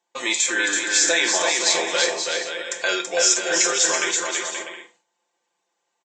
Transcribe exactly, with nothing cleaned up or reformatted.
me to stay in my office all day, uh, whilst the printer is running.